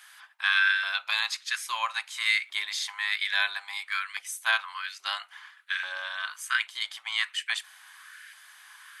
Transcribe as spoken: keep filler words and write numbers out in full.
Ee, ben açıkçası oradaki gelişimi, ilerlemeyi görmek isterdim. O yüzden e, sanki iki bin yetmiş beş